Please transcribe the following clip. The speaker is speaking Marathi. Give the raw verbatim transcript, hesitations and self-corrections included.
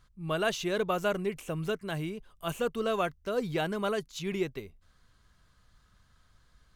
मला शेअर बाजार नीट समजत नाही असं तुला वाटतं यानं मला चीड येते.